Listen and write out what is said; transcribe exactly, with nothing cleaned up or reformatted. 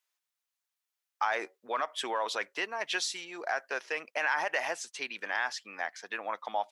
I went up to her. I was like, didn't I just see you at the thing? And I had to hesitate even asking that because I didn't want to come off